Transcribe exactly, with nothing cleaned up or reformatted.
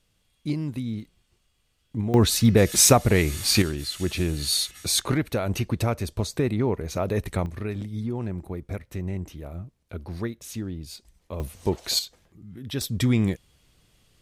In the Mohr Siebeck Sapere series, which is Scripta Antiquitatis Posteriores ad Ethicam Religionemque Pertinentia, a great series of books, just doing